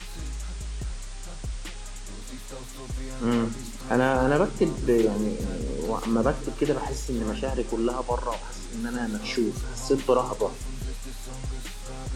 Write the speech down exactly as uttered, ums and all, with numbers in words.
إمم. أنا أنا باكتب يعني وأمّا باكتب كده باحس إن مشاعري كلّها برّه وحاسس إن أنا مكشوف، حسّيت برهبة.